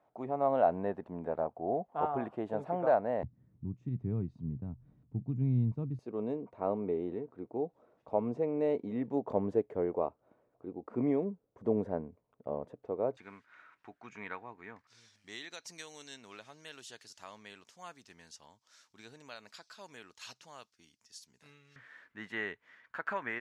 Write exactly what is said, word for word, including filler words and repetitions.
복구 현황을 안내드립니다라고 아, 어플리케이션 그러니까. 상단에 노출이 되어 있습니다. 복구 중인 서비스로는 다음 메일, 그리고 검색 내 일부 검색 결과, 그리고 금융, 부동산 어, 챕터가 지금 복구 중이라고 하고요. 메일 같은 경우는 원래 한 메일로 시작해서 다음 메일로 통합이 되면서 우리가 흔히 말하는 카카오 메일로 다 통합이 됐습니다. 음. 근데 이제 카카오 메일